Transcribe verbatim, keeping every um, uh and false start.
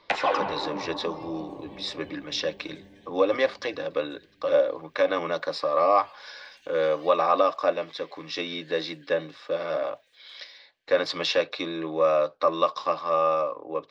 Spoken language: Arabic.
فقد زوجته بسبب المشاكل. هو لم يفقدها، بل كان هناك صراع، آه، والعلاقة لم تكن جيدة جدا، فكانت مشاكل وطلقها.